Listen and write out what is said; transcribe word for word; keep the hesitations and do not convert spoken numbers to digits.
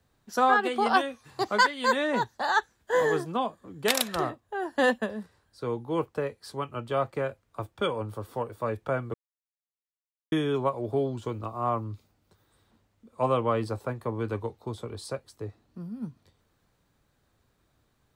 So I'll get you new. I'll get you new. I was not getting that. So Gore-Tex winter jacket. I've put it on for forty-five pounds. Two little holes on the arm. Otherwise, I think I would have got closer to sixty. Mm-hmm.